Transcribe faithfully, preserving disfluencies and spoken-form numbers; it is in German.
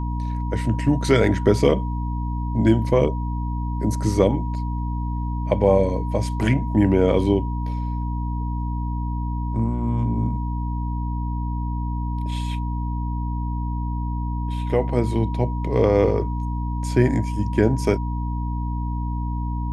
Weil ich finde klug sein eigentlich besser, in dem Fall, insgesamt. Aber was bringt mir mehr? Also, mh, ich, ich glaube also Top äh, zehn Intelligenz.